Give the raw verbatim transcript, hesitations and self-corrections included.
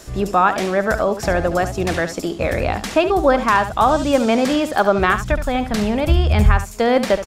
you bought in River Oaks or the West University area. Tanglewood has all of the amenities of a master plan community and has stood the